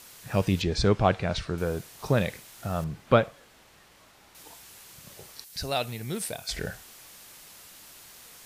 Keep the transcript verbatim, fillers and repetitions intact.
Healthy G S O podcast for the clinic. Um, but it's allowed me to move faster.